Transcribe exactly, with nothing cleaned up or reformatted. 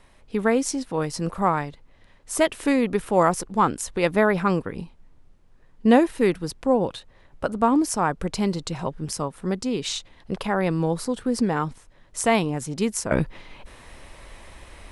He raised his voice and cried, "Set food before us at once, we are very hungry." No food was brought, but the Barmecide pretended to help himself from a dish and carry a morsel to his mouth, saying as he did so,